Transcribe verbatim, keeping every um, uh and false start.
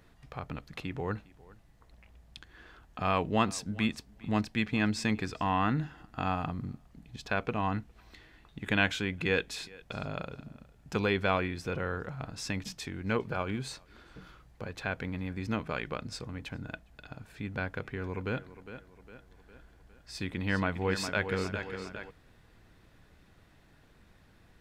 popping up the keyboard. Uh, once beats, once B P M sync is on, um, you just tap it on. You can actually get uh, delay values that are uh, synced to note values by tapping any of these note value buttons. So let me turn that uh, feedback up here a little bit, so you can hear my voice echoed